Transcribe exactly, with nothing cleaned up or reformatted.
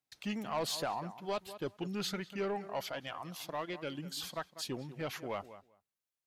ging aus der Antwort der Bundesregierung auf eine Anfrage der Linksfraktion hervor.